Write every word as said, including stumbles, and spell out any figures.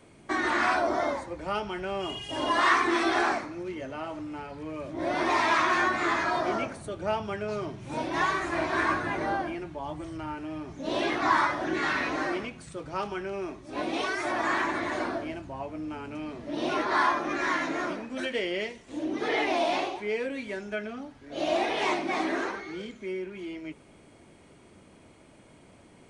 సుఖామణు నువ్వు ఎలా ఉన్నావు? ఇనిక్ సుఖామణు నేను బాగున్నాను. ఇనిక్ సుఖామణు నేను బాగున్నాను. ఇంగులుడే పేరు ఎందను నీ పేరు ఏమిటి?